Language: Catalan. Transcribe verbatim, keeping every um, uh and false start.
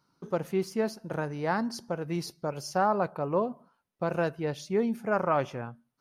Superfícies radiants per dispersar la calor per radiació infraroja.